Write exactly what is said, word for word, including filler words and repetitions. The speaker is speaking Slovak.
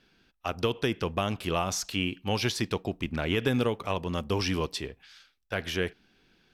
A do tejto banky lásky môžeš si to kúpiť na jeden rok alebo na doživotie. Takže